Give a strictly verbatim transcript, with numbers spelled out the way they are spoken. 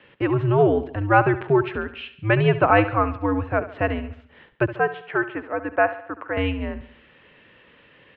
It was an old and rather poor church. Many of the icons were without settings, but such churches are the best for praying in.